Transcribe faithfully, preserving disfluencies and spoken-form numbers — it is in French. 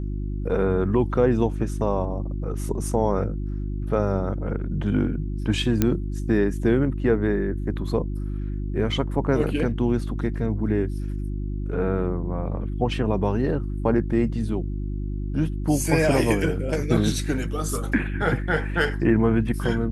Euh, Loka, ils ont fait ça euh, sans, sans, euh, enfin, euh, de, de chez eux. C'était, c'était eux-mêmes qui avaient fait tout ça. Et à chaque fois qu'un qu'un Ok. touriste ou quelqu'un voulait euh, bah, franchir la barrière, fallait payer dix euros. Juste pour C'est... passer la barrière. Non, je connais pas ça. Et il m'avait dit quand même.